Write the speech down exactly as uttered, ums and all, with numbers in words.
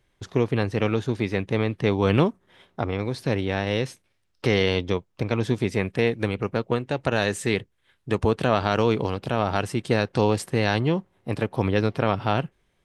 músculo financiero lo suficientemente bueno, a mí me gustaría es que yo tenga lo suficiente de mi propia cuenta para decir, yo puedo trabajar hoy o no trabajar siquiera todo este año, entre comillas, no trabajar,